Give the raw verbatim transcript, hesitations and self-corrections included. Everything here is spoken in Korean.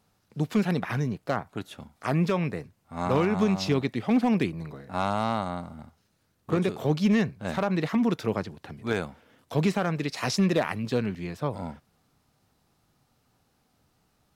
높은 산이 많으니까 그렇죠. 안정된 아. 넓은 지역에 또 형성돼 있는 거예요. 아. 그런데 그렇죠. 거기는 네. 사람들이 함부로 들어가지 못합니다. 왜요? 거기 사람들이 자신들의 안전을 위해서 어.